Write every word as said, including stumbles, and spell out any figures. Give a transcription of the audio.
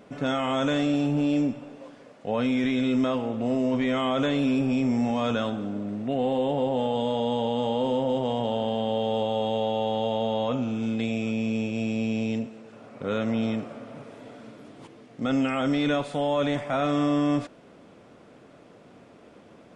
عليهم غير المغضوب عليهم ولا الضالين آمين. من عمل صالحا